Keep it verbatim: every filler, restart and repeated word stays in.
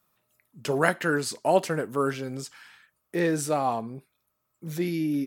director's alternate versions is um, the